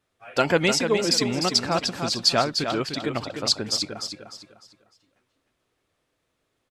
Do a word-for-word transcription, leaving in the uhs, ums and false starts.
Dank Ermäßigung ist die Monatskarte für sozial Bedürftige noch etwas günstiger.